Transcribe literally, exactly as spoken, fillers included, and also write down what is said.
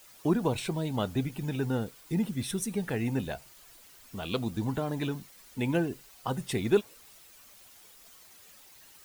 ഒരു വർഷമായി മദ്യപിക്കുന്നില്ലെന്ന് എനിക്ക് വിശ്വസിക്കാൻ കഴിയുന്നില്ല. നല്ല ബുദ്ധിമുട്ടാണെങ്കിലും നിങ്ങൾ അത് ചെയ്ത